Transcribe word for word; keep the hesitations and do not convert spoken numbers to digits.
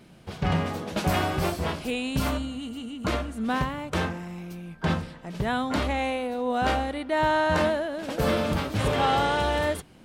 He's my guy. I don't care what he does.